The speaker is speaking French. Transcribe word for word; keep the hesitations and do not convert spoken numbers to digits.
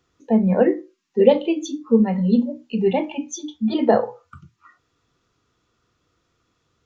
Espagnols, de l'Atlético Madrid et de l'Athletic Bilbao.